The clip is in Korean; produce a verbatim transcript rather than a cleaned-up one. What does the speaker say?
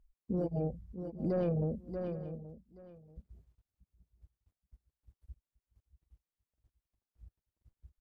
네, 네, 네, 네.